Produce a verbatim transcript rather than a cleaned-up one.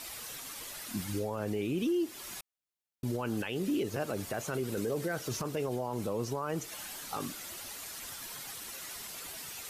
one eighty, one ninety. Is that like, that's not even the middle ground? So something along those lines. Um,